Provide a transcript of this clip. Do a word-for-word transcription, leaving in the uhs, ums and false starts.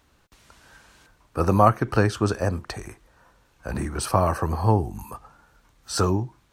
But the marketplace was empty, and he was far from home, so